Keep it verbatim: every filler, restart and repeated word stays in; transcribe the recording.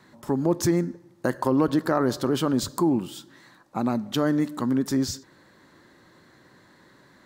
promoting ecological restoration in schools and adjoining communities